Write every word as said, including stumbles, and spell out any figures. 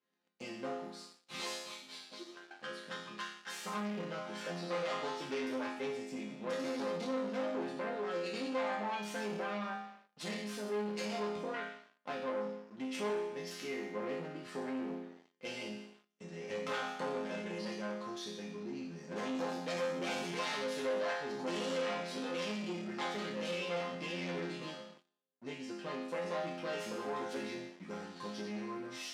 and knuckles. That's crazy. Fire knuckles. That's what I got both today when I face it to you. What you gonna do with knuckles, bro? Like, you got Ron Saint Brown, James Sullivan, and Report. Like, bro, Detroit, they scary, bro. They gonna be for real. And they got throwing that, but they got coach that they believe in. Like, that's that's the balance of the rappers going so they ain't get rid of it. They ain't really get niggas to play. First off, he plays for the Order Vision. You got a coach in there right now?